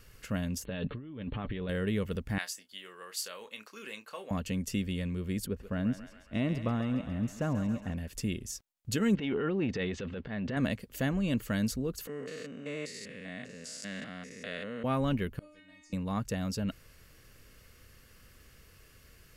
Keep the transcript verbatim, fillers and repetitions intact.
Trends that grew in popularity over the past year or so, including co-watching T V and movies with friends, and buying and selling N F Ts. During the early days of the pandemic, family and friends looked for while under COVID nineteen lockdowns and